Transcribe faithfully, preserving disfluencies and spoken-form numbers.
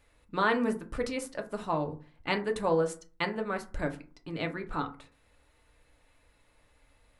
Mine was the prettiest of the whole, and the tallest, and the most perfect in every part.